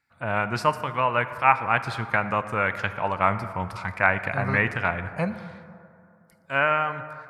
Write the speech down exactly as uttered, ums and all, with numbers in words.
Uh, dus dat vond ik wel een leuke vraag om uit te zoeken en dat uh, kreeg ik alle ruimte voor om te gaan kijken en, en mee te rijden. En? Um,